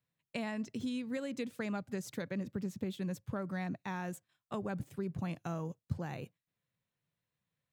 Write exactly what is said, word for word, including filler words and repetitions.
And he really did frame up this trip and his participation in this program as a Web three point oh play.